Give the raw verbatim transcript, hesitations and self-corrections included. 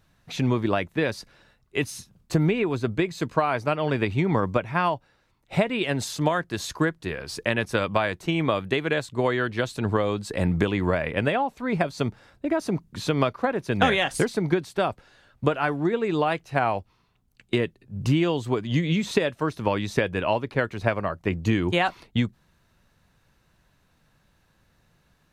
action movie like this, it's to me, it was a big surprise, not only the humor, but how heady and smart the script is. And it's a, by a team of David S. Goyer, Justin Rhodes, and Billy Ray. And they all three have some, they got some, some uh, credits in there. Oh, yes. There's some good stuff. But I really liked how it deals with, you, you said, first of all, you said that all the characters have an arc. They do. Yep. You